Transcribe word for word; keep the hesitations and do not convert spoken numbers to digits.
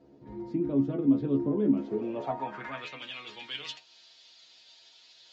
sin causar demasiados problemas. Según nos han confirmado esta mañana los bomberos,